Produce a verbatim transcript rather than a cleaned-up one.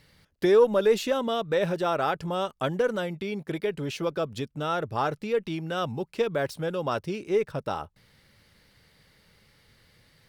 તેઓ મલેશિયામાં બે હજાર આઠમાં અંડર નાઇન્ટીન ક્રિકેટ વિશ્વ કપ જીતનાર ભારતીય ટીમના મુખ્ય બેટ્સમેનોમાંથી એક હતા.